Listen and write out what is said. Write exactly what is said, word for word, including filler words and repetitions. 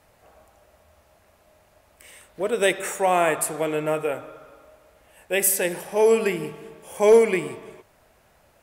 What do they cry to one another? They say, "Holy, holy,